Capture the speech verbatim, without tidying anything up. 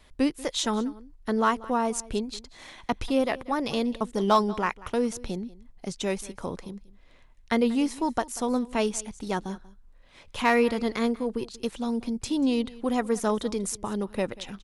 Boots that shone, and likewise pinched, appeared at one end of the long black clothespin, as Josie called him, and a youthful but solemn face at the other, carried at an angle which, if long continued, would have resulted in spinal curvature.